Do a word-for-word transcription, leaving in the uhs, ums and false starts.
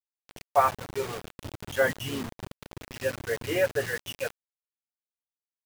passa pelo Jardim Emiliano Perneta, Jardim